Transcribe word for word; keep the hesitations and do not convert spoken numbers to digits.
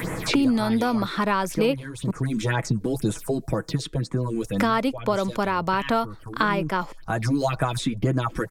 ती नन्द महाराजले कारिक परम्पराबाट आएका